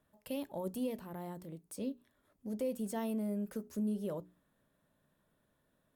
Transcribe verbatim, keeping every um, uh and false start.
어떻게 어디에 달아야 될지, 무대 디자인은 그 분위기 어